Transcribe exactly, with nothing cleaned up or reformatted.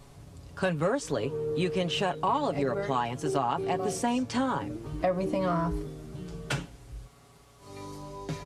Conversely, you can shut all of your appliances off at the same time. Everything off.